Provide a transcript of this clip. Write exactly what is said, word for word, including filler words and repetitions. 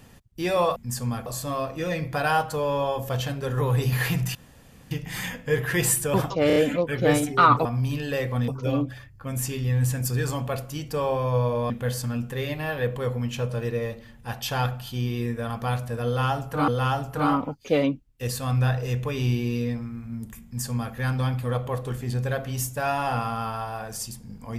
Io, insomma, sono- io ho imparato facendo errori, quindi per Ok, questo, per ok. questo io Ah, do a mille con il ok. do consigli, nel senso io sono partito il personal trainer e poi ho cominciato ad avere acciacchi da una parte e Ah, dall'altra ok. e, sono anda- e poi mh, insomma creando anche un rapporto col fisioterapista, si- ho